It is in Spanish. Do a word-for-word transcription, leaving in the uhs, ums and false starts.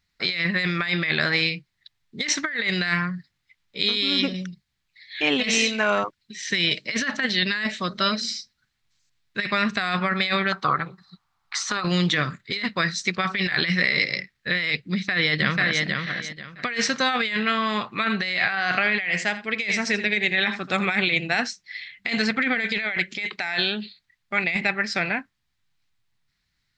y es de My Melody. Y es súper linda. Y Qué es, lindo. sí, esa está llena de fotos de cuando estaba por mi Eurotour, según yo. Y después, tipo a finales de, de mi estadía ya en Francia. Por eso todavía no mandé a revelar esa, porque esa siento que tiene las fotos más lindas. Entonces primero quiero ver qué tal con esta persona.